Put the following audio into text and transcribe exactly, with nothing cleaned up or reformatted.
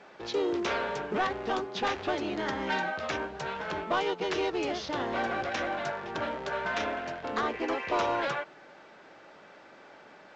Right on track twenty-nine. Boy, you can give me a shine. I can afford